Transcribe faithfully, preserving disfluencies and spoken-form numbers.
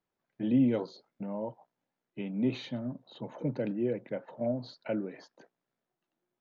Liers-Nord et Neschens sont frontaliers avec la France à l'ouest.